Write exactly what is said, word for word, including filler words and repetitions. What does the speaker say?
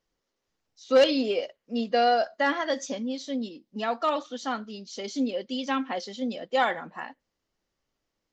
所以你的，但它的前提是你你要告诉上帝谁是你的第一张牌，谁是你的第二张牌。